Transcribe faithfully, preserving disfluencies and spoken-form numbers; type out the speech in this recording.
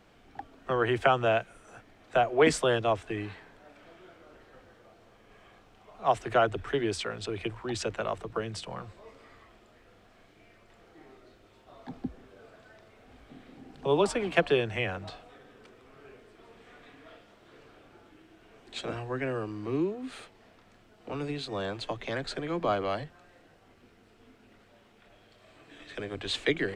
Remember, he found that that wasteland off the off the guide the previous turn, so he could reset that off the brainstorm. Well, it looks like he kept it in hand. So now we're going to remove one of these lands. Volcanic's going to go bye-bye. He's going to go Disfiguring.